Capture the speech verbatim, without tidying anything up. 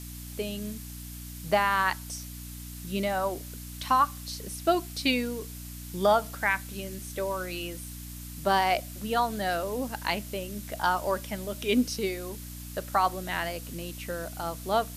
thing that, you know, talked, spoke to Lovecraftian stories, but we all know, I think, uh, or can look into the problematic nature of Lovecraft.